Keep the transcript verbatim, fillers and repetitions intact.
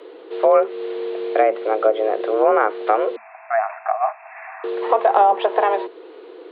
Full rate na godzinę dwunastą. Wyjątkowo. A postaramy się